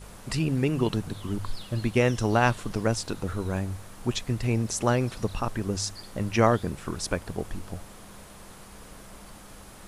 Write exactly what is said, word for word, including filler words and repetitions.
Dean mingled in the group and began to laugh with the rest of the harangue, which contained slang for the populace and jargon for respectable people.